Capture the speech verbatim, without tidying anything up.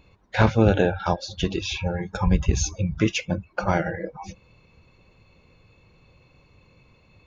Cover the House Judiciary Committee's impeachment inquiry of